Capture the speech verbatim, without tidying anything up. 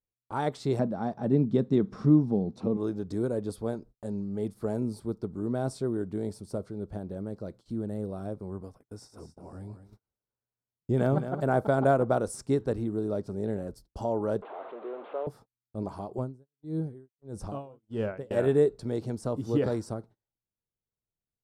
I actually had, I, I didn't get the approval totally to do it. I just went and made friends with the brewmaster. We were doing some stuff during the pandemic, like Q and A live, and we were both like, this is so boring. boring. You know? you know? And I found out about a skit that he really liked on the internet. It's Paul Rudd talking to himself on the Hot Ones interview. His Hot oh, yeah. They yeah. edit it to make himself look yeah. like he's talking.